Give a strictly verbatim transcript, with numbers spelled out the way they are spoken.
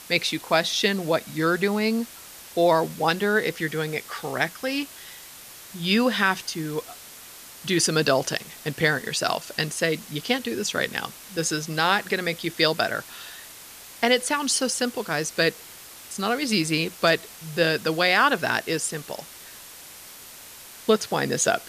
makes you question what you're doing or wonder if you're doing it correctly, you have to do some adulting and parent yourself and say, you can't do this right now. This is not going to make you feel better. And it sounds so simple, guys, but it's not always easy, but the, the way out of that is simple. Let's wind this up.